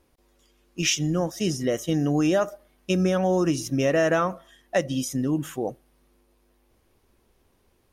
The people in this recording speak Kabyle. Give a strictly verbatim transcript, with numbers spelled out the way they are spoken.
Icennu tizlatin n wiyaḍ imi ur yezmir ara ad d-yesnulfu.